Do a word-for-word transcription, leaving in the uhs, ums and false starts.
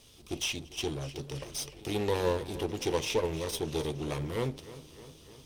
cât și celelalte terase. Prin introducerea și a unui astfel de regulament,